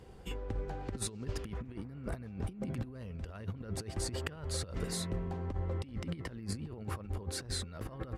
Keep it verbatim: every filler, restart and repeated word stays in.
Somit bieten wir Ihnen einen individuellen dreihundertsechzig Grad Service. Die Digitalisierung von Prozessen erfordert